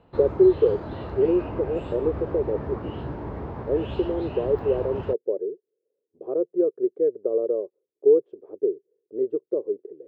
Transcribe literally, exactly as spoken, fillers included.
त्यातूनच उन्नीसशह अनेशत मसीहा अंशुमान गायकवाड़ଙ୍କ ପରେ ଭାରତୀୟ କ୍ରିକେଟ ଦଳର କୋଚ୍ ଭାବେ ନିଯୁକ୍ତ ହୋଇଥିଲେ।